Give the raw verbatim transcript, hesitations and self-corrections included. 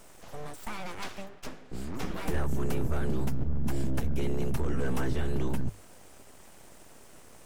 La funi vanu, ekeni mkolwe majandu.